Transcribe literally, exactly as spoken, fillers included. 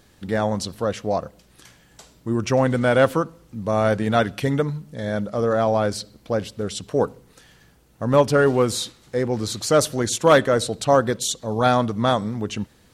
gallons of fresh water. We were joined in that effort by the United Kingdom, and other allies pledged their support. Our military was able to successfully strike ISIL targets around the mountain, which